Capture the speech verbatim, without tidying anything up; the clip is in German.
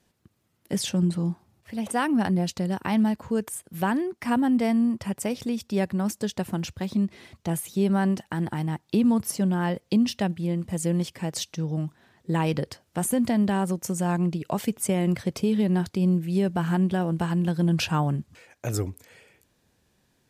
Ist schon so. Vielleicht sagen wir an der Stelle einmal kurz, wann kann man denn tatsächlich diagnostisch davon sprechen, dass jemand an einer emotional instabilen Persönlichkeitsstörung leidet? Was sind denn da sozusagen die offiziellen Kriterien, nach denen wir Behandler und Behandlerinnen schauen? Also